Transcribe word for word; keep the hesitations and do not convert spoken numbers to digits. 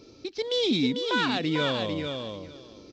It's me, Mario. Mario.